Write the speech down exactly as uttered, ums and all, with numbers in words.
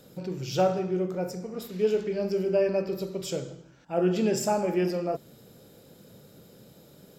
W żadnej biurokracji, po prostu bierze pieniądze, wydaje na to, co potrzeba. A rodziny same wiedzą, na